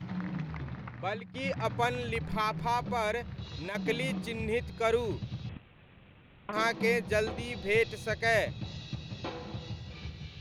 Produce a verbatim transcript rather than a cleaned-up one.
बल्कि अपन लिफाफा पर नकली चिन्हित करू अहाँकेँ जल्दी भेट सकय।